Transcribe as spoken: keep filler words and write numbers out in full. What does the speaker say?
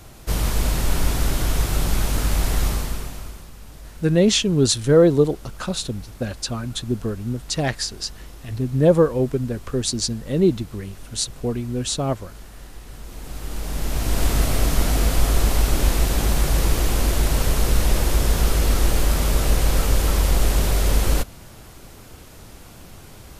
The nation was very little accustomed at that time to the burden of taxes, and had never opened their purses in any degree for supporting their sovereign.